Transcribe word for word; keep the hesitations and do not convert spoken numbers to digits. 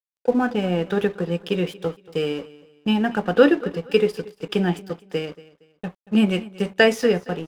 ここまで努力できる人って、ね、なんかやっぱ努力できる人とできない人って、やね、で絶対数やっぱり